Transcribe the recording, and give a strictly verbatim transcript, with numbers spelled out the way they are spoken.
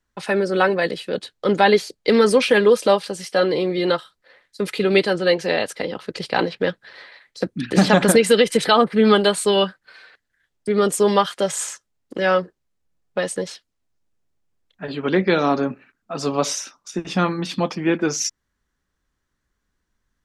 weil mir so langweilig wird. Und weil ich immer so schnell loslaufe, dass ich dann irgendwie nach fünf Kilometern so denke, so, ja, jetzt kann ich auch wirklich gar nicht mehr. Ich habe ich hab das nicht so richtig raus, wie man das so, wie man es so macht, das, ja, weiß nicht. Ja, ich überlege gerade, also was sicher mich motiviert, ist